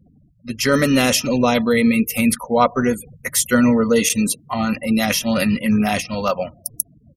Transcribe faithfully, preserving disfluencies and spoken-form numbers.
The German National Library maintains cooperative external relations on a national and international level.